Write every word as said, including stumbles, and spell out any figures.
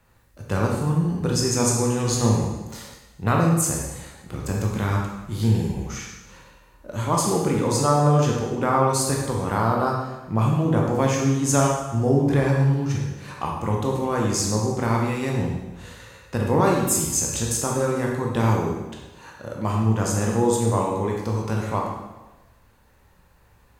Telefon brzy zazvonil znovu. Na lince byl tentokrát jiný muž. Hlas mu prý oznámil, že po událostech toho rána Mahmúda považují za moudrého muže a proto volají znovu právě jemu. Ten volající se představil jako Daud. Mahmúda znervózňoval, kolik toho ten chlap